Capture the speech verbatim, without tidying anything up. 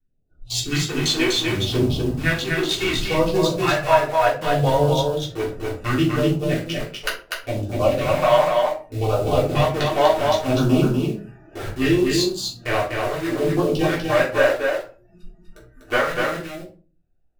Balls with Ernie Connect and what I love about this underneath is right there. There, there.